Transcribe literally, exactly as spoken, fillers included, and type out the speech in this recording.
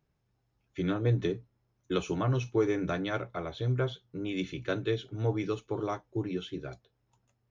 Finalmente, los humanos pueden dañar a las hembras nidificantes movidos por la curiosidad.